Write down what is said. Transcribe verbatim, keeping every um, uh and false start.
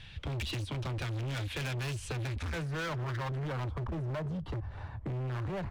pompiers sont intervenus à Fès-la-Messe vers treize heures aujourd'hui à l'entreprise Madic. Une réaction